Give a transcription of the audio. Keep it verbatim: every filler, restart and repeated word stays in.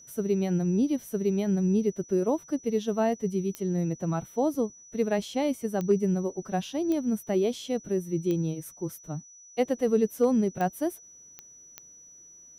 В современном мире В современном мире татуировка переживает удивительную метаморфозу, превращаясь из обыденного украшения в настоящее произведение искусства. Этот эволюционный процесс